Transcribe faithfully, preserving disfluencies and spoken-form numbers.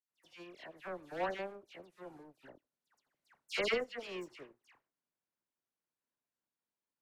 and her morning info movement. It isn't easy.